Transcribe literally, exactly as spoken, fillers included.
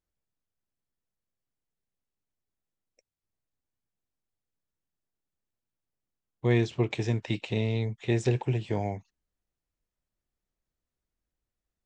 Pues porque sentí que, que desde el colegio